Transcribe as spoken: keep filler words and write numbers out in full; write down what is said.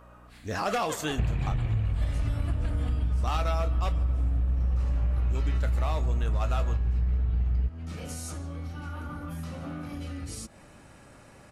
लिहाजा उससे इंतफा करो। बहरहाल अब जो भी टकराव होने वाला वो